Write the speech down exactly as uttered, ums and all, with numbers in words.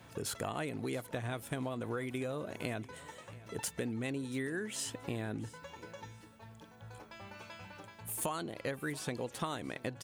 this guy, and we have to have him on the radio, and it's been many years, and fun every single time. And